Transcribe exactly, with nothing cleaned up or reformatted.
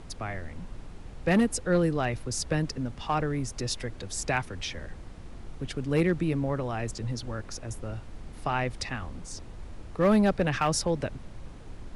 inspiring. Bennett's early life was spent in the potteries district of Staffordshire, which would later be immortalized in his works as the Five Towns. Growing up in a household that